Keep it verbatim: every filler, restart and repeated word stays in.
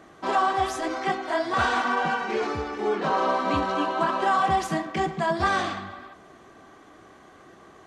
Hores en català. vint-i-quatre hores en català.